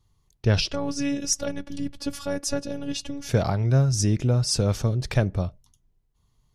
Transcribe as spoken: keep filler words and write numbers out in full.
Der Stausee ist eine beliebte Freizeiteinrichtung für Angler, Segler, Surfer und Camper.